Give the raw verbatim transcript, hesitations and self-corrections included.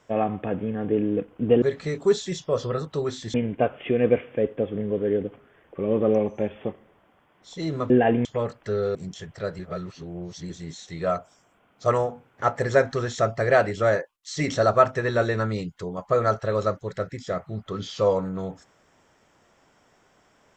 la lampadina del, Perché questo si può, soprattutto questo si dell'alimentazione perfetta sul lungo periodo. Quella cosa l'ho perso. Sì, ma L'alim- sport eh, incentrati fallo su sciistica sono a trecentosessanta gradi, cioè sì, c'è la parte dell'allenamento, ma poi un'altra cosa importantissima è appunto il sonno.